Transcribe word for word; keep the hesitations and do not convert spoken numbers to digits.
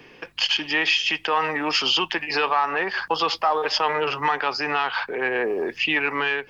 trzydzieści ton już zutylizowanych. Pozostałe są już w magazynach firmy